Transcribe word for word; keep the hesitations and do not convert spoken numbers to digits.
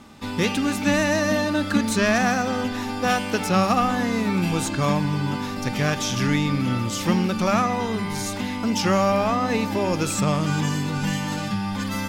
It was then I could tell that the time was come to catch dreams from the clouds and try for the sun.